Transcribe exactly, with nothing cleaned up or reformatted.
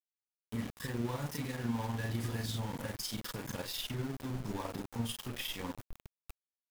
Il prévoit également la livraison à titre gracieux de bois de construction.